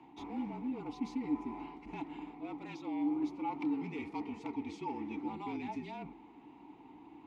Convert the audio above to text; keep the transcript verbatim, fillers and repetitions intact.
Eh, davvero, si senti. Aveva preso un estratto del... Quindi hai fatto un sacco di soldi con no, no, quell'incisione.